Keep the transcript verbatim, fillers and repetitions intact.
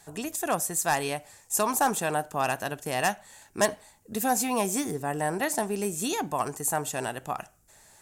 lagligt för oss i Sverige som samkönat par att adoptera, men det fanns ju inga givarländer som ville ge barn till samkönade par.